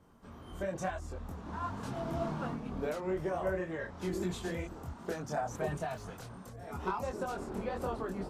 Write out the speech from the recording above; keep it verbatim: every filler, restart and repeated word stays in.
Fantastic. Absolutely. There we go. You heard it here. Houston Street. Fantastic. Fantastic. How you guys tell us, you guys tell us where Houston